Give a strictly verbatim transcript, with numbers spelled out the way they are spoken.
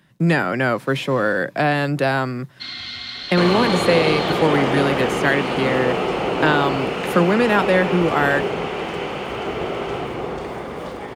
No, no, for sure. And um, and we wanted to say before we really get started here, um, for women out there who are